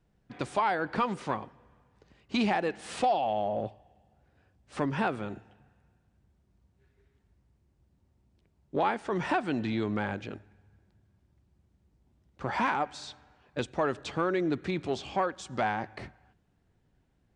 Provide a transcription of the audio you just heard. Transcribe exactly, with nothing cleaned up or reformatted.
did the fire come from? He had it fall from heaven. Why from heaven, do you imagine? Perhaps as part of turning the people's hearts back